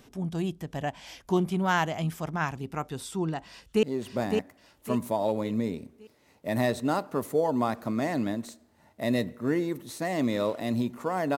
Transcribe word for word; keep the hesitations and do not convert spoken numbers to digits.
punto it per continuare a informarvi proprio sul te- is back from following me, and has not performed my commandments, and it grieved Samuel, and he cried